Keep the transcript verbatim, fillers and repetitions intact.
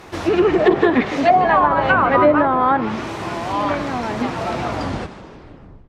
ไม่ได้นอนไม่ได้นอน